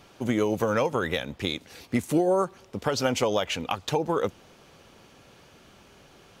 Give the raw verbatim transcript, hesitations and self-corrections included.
movie over and over again, Pete. Before the presidential election, October of